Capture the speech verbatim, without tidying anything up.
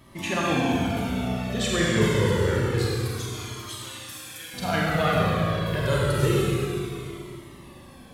Chapel Moment. This radio program is tired by